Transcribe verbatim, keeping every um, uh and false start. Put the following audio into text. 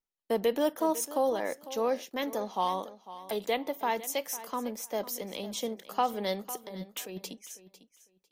The biblical scholar George Mendenhall identified six common steps in ancient covenants and treaties.